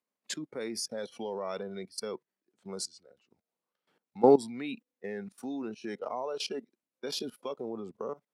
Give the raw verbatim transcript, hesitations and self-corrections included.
toothpaste has fluoride in it except unless it's natural. Most meat and food and shit, all that shit, that shit's fucking with us, bro.